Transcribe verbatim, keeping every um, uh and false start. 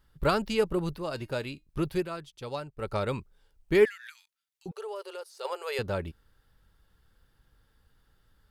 ప్రాంతీయ ప్రభుత్వ అధికారి పృథ్వీరాజ్ చవాన్ ప్రకారం, పేలుళ్లు ఉగ్రవాదుల సమన్వయ దాడి.